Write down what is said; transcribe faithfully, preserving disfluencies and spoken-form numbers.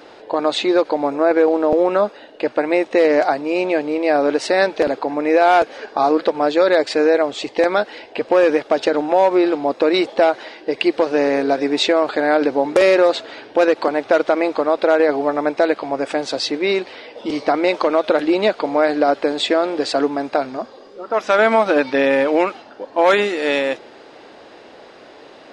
conocido como nueve uno uno, que permite a niños, niñas, adolescentes, a la comunidad, a adultos mayores acceder a un sistema que puede despachar un móvil, un motorista, equipos de la División General de Bomberos, puede conectar también con otras áreas gubernamentales como Defensa Civil y también con otras líneas como es la atención de salud mental, ¿no? Doctor, sabemos de, de un, hoy... Eh...